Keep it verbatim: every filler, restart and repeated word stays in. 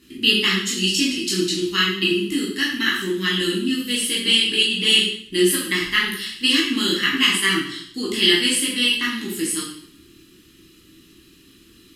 Biến đáng chú ý trên thị trường chứng khoán đến từ các mã vốn hóa lớn như vê xê bê, bê i đê nới rộng đà tăng, vê hát em hãm đà giảm, cụ thể là vê xê bê tăng một phẩy sáu